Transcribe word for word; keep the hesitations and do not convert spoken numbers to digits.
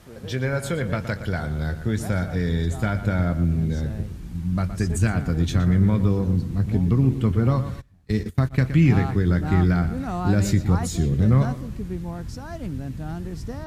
Generazione Bataclan, questa è stata mh, battezzata, diciamo, in modo anche brutto, però e fa capire quella che è la, la situazione, no?